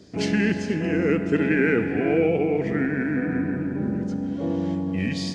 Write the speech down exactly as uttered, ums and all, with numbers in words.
Чуть не тревожит